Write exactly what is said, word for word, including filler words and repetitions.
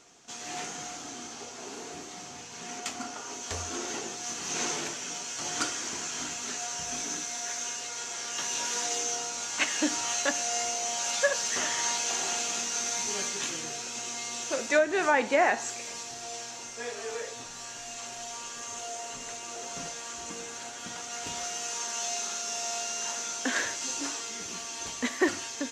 Do it to my desk. Wait, wait, wait.